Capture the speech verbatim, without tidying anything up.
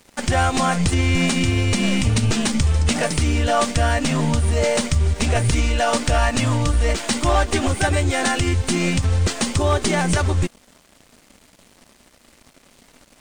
Jamati ikasila ukaniuze ikasila ukaniuze koti musamenya na liti koti aza kupi